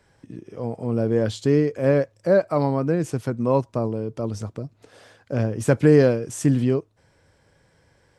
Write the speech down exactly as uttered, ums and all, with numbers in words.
On, on l'avait acheté. Et, et à un moment donné, il s'est fait mordre par le, par le serpent. Euh, il s'appelait euh, Silvio.